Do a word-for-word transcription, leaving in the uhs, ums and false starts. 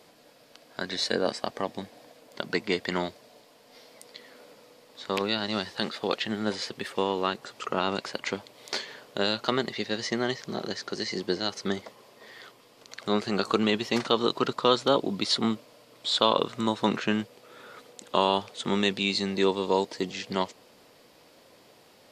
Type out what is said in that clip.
I'll just say that's that problem, that big gaping hole. So yeah, anyway, thanks for watching, and as I said before, like, subscribe, et cetera. Uh, comment if you've ever seen anything like this, because this is bizarre to me. The only thing I could maybe think of that could have caused that would be some sort of malfunction, or someone maybe using the over voltage, not